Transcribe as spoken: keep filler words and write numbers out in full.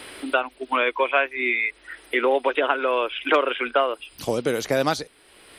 juntan un cúmulo de cosas y, y luego pues llegan los, los resultados. Joder, pero es que además